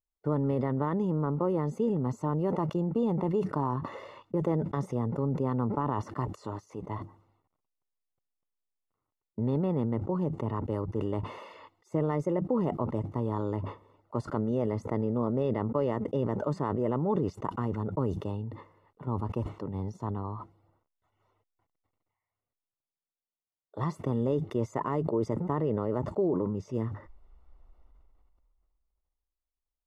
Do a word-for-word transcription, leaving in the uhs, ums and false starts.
Tuon meidän vanhimman pojan silmässä on jotakin pientä vikaa, joten asiantuntijan on paras katsoa sitä. Me menemme puheterapeutille, sellaiselle puheopettajalle, koska mielestäni nuo meidän pojat eivät osaa vielä murista aivan oikein, rouva Kettunen sanoo. Lasten leikkiessä aikuiset tarinoivat kuulumisia.